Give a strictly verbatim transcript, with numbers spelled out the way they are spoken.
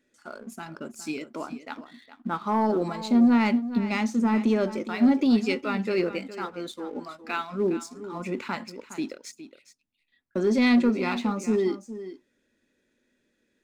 成三个阶段这样。然后我们现在应该是在第二阶段，因为第一阶段就有点像是说我们刚入职，然后去探索自己的自己的。可是现在就比较像是